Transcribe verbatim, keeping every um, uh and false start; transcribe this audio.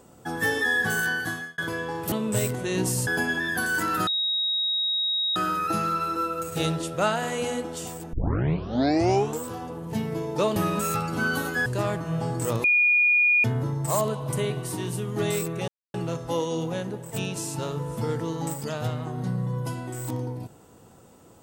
Make this inch by inch, gonna garden grow. All it takes is a rake and a hoe and a piece of fertile ground.